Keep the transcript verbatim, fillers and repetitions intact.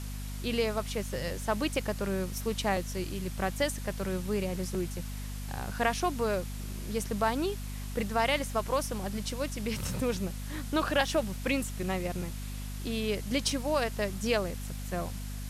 или вообще события, которые случаются, или процессы, которые вы реализуете, хорошо бы, если бы они предварялись вопросом, а для чего тебе это нужно? Ну, хорошо бы, в принципе, наверное. И для чего это делается в целом?